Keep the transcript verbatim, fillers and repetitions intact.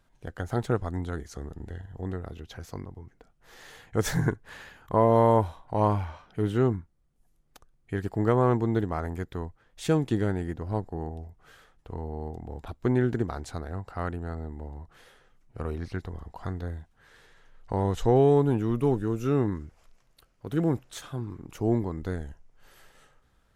약간 상처를 받은 적이 있었는데 오늘 아주 잘 썼나 봅니다. 여튼 어, 와, 요즘 이렇게 공감하는 분들이 많은 게 또 시험 기간이기도 하고 또 뭐 바쁜 일들이 많잖아요. 가을이면은 뭐 여러 일들도 많고 한데 어 저는 유독 요즘 어떻게 보면 참 좋은 건데